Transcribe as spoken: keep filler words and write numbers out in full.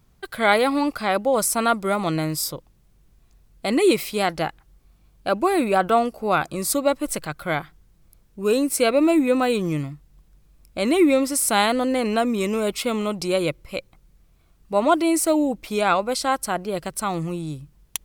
Kraeɛ ho nkaebɔ wɔ San abrɛ mo ne nso. Ɛnɛ yɛ fiada. Ɛbɔ awiadɔnko a nsuo bɛpete kakra. Wei nti ɛbɛma wiem ayɛ nwunu. Ɛnɛ wiem sesaeɛ no ne nna mmienu atwam no deɛ yɛ pɛ. Bɔ mmɔden sɛ wo pie a wobɛhyɛ atade a ɛkata wo ho yie.